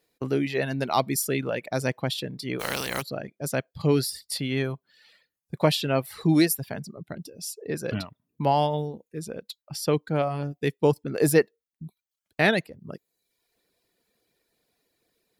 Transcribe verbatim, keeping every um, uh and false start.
illusion. And then obviously, like, as I questioned you earlier, I was like, as I posed to you the question of who is the Phantom Apprentice? Is it yeah. Maul? Is it Ahsoka? They've both been, is it Anakin? Like,